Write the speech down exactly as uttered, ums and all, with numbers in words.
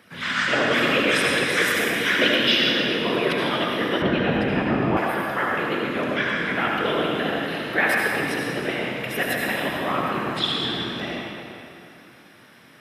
Grass clippings into the bag, because that's going to help rock the oxygen.